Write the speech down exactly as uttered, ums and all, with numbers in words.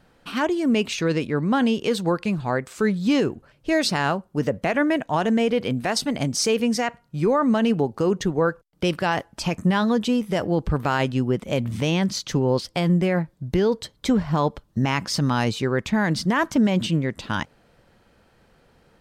How do you make sure that your money is working hard for you? Here's how. With a Betterment automated investment and savings app, your money will go to work. They've got technology that will provide you with advanced tools, and they're built to help maximize your returns, not to mention your time.